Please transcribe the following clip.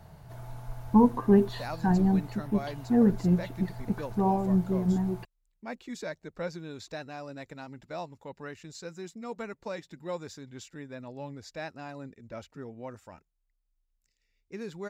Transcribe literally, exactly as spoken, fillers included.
Oak Ridge Scientific Heritage is exploring the American. Mike Cusack, the president of Staten Island Economic Development Corporation, says there's no better place to grow this industry than along the Staten Island industrial waterfront. It is where